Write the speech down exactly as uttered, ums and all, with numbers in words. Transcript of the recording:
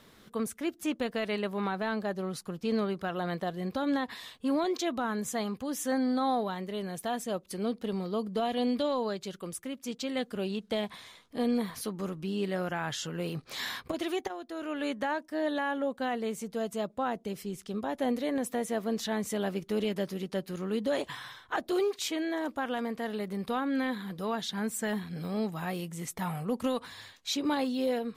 circumscripții pe care le vom avea în cadrul scrutinului parlamentar din toamnă, Ion Ceban s-a impus în nouă. Andrei Năstase a obținut primul loc doar în două circumscripții, cele croite în suburbiile orașului. Potrivit autorului, dacă la locale situația poate fi schimbată, Andrei Năstase având șanse la victorie datorită turului doi, atunci în parlamentarele din toamnă a doua șansă nu va exista. Un lucru și mai